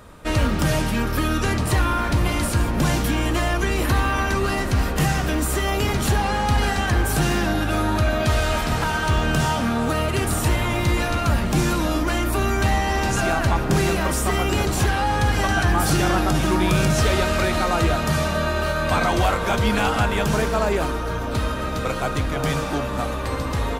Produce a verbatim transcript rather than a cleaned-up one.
Binaan yang mereka layan, berkati Kemenkumham,